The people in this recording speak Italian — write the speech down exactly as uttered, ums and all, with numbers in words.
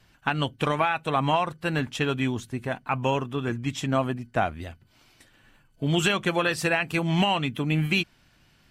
hanno trovato la morte nel cielo di Ustica a bordo del diciannove di Tavia. Un museo che vuole essere anche un monito, un invito